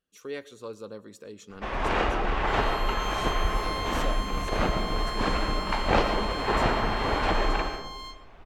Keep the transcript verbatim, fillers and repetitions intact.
three exercises at every station. And